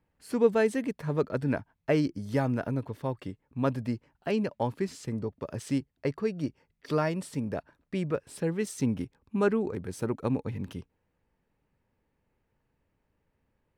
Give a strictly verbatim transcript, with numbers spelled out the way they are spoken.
ꯁꯨꯄꯔꯚꯥꯏꯖꯔꯒꯤ ꯊꯕꯛ ꯑꯗꯨꯅ ꯑꯩ ꯌꯥꯝꯅ ꯑꯉꯛꯄ ꯐꯥꯎꯈꯤ ꯃꯗꯨꯗꯤ ꯑꯩꯅ ꯑꯣꯐꯤꯁ ꯁꯦꯡꯗꯣꯛꯄ ꯑꯁꯤ ꯑꯩꯈꯣꯏꯒꯤ ꯀ꯭ꯂꯥꯏꯟꯠꯁꯤꯡꯗ ꯄꯤꯕ ꯁꯔꯚꯤꯁꯁꯤꯡꯒꯤ ꯃꯔꯨꯑꯣꯏꯕ ꯁꯔꯨꯛ ꯑꯃ ꯑꯣꯏꯍꯟꯈꯤ꯫